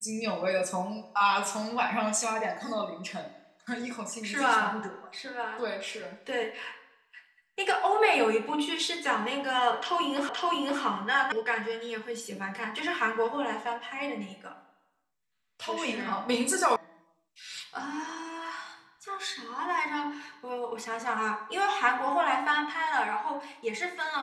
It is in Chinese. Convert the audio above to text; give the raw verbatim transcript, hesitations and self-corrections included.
经验，我有从啊从晚上七八点看到凌晨，一口气是吧？是吧？对，是。对。那个欧美有一部剧是讲那个偷银行偷银行的，我感觉你也会喜欢看，就是韩国后来翻拍的那个偷银行，名字叫啊叫啥来着？我我想想啊，因为韩国后来翻拍了，然后也是分了